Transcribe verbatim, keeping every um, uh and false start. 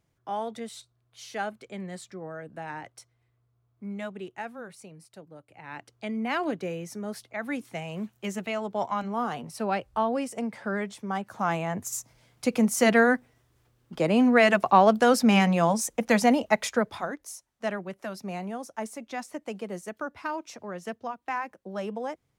all just shoved in this drawer that nobody ever seems to look at. And nowadays, most everything is available online. So I always encourage my clients to consider getting rid of all of those manuals. If there's any extra parts that are with those manuals, I suggest that they get a zipper pouch or a Ziploc bag, label it,